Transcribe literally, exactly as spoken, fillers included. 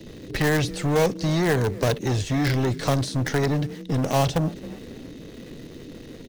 appears throughout the year but is usually concentrated in autumn